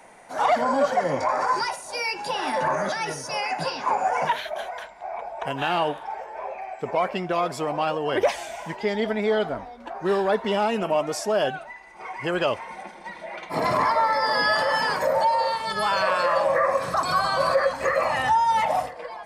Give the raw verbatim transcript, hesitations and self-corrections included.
I sure can. I sure can. And now, the barking dogs are a mile away. You can't even hear them. We were right behind them on the sled. Here we go.